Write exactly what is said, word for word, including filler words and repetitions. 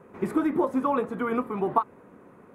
It's because he puts his all into doing nothing but back.